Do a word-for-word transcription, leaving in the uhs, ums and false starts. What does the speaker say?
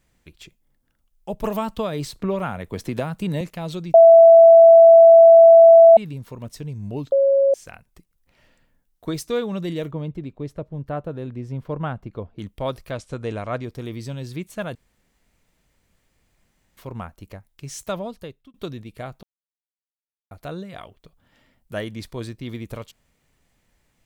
Ho provato a esplorare questi dati nel caso di di informazioni molto interessanti. Questo è uno degli argomenti di questa puntata del Disinformatico, il podcast della radio-televisione svizzera informatica, che stavolta è tutto dedicato alle auto, dai dispositivi di tracciamento